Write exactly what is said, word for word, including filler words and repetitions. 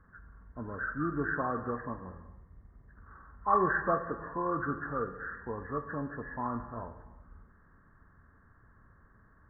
Aber jede side differently. I respect the courage it takes for a victim to find help.